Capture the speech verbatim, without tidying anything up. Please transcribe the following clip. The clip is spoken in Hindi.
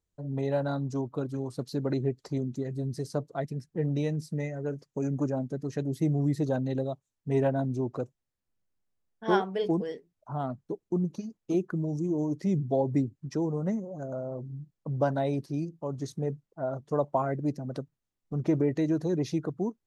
मेरा नाम जोकर जो सबसे बड़ी हिट थी उनकी है, जिनसे सब आई थिंक इंडियंस में अगर कोई उनको जानता है तो शायद उसी मूवी से जानने लगा, मेरा नाम जोकर। तो हाँ उन बिल्कुल। हाँ तो उनकी एक मूवी और थी बॉबी, जो उन्होंने अ, बनाई थी, और जिसमें अ, थोड़ा पार्ट भी था, मतलब उनके बेटे जो थे ऋषि कपूर,